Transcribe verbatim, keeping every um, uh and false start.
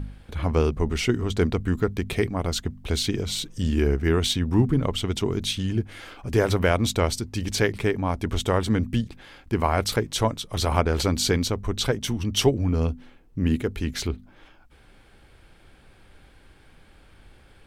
har været på besøg hos dem, der bygger det kamera, der skal placeres i Vera C. Rubin-observatoriet i Chile. Og det er altså verdens største digitalkamera. Det er på størrelse med en bil. Det vejer tre tons, og så har det altså en sensor på tre tusind to hundrede megapixel.